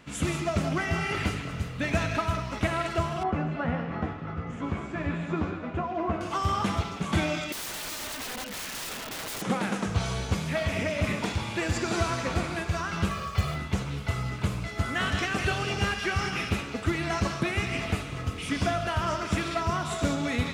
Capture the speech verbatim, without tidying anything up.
Sweet love rain, they got caught the Caledonian land. Sioux City suit and towing on, still crying. Hey, hey, there's good rock and midnight. Now Caledonia got drunk, agreed like a pig. She fell down and she lost her wig.